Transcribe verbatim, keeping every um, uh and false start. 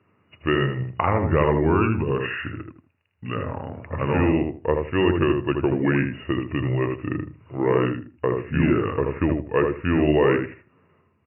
then I don't gotta worry about shit. Now, I, I feel I feel like a like a weight has been lifted, right? I feel yeah. I feel I feel like